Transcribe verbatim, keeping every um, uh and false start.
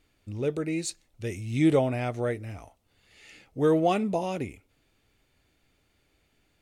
and liberties that you don't have right now. We're one body.